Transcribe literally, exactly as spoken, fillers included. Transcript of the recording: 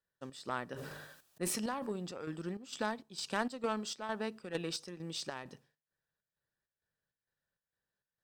yaşamışlardı. Nesiller boyunca öldürülmüşler, işkence görmüşler ve köleleştirilmişlerdi.